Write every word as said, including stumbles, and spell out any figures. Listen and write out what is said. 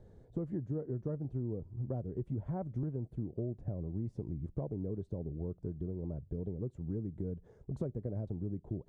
So if you're, dri you're driving through, uh, rather, if you have driven through Old Town recently, you've probably noticed all the work they're doing on that building. It looks really good. Looks like they're going to have some really cool